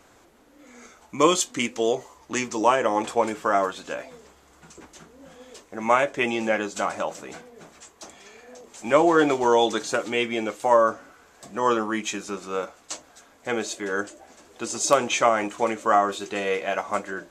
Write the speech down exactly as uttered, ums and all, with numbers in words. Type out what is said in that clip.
Most people leave the light on twenty-four hours a day. And in my opinion, that is not healthy. Nowhere in the world, except maybe in the far northern reaches of the hemisphere, does the sun shine twenty-four hours a day at one hundred